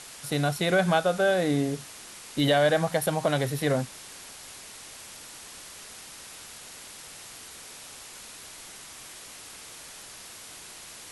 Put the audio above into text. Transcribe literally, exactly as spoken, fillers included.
Si no sirves, mátate y, y ya veremos qué hacemos con lo que sí sirve.